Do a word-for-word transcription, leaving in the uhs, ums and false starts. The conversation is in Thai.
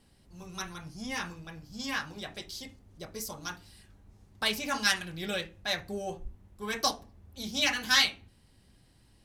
มึงมันมันเฮี้ยมึงมันเฮี้ยมึงอย่าไปคิดอย่าไปสนมันไปที่ทำงานมันตรงนี้เลยไปกับกูกูไปตบอีเฮี้ยนั้นให้